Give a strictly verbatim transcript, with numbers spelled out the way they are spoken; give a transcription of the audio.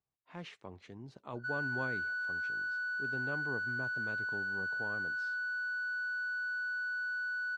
Hash functions are one-way functions with a number of mathematical requirements.